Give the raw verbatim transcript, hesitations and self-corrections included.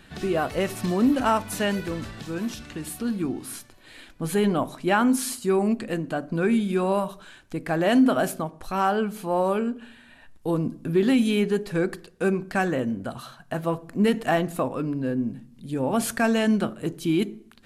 B R F Mundart-Sendung wünscht Christel Just. Wir sind noch ganz jung in das neue Jahr, der Kalender ist noch prallvoll und will jeder Tag im Kalender. Er wird nicht einfach um einen Jahreskalender, es geht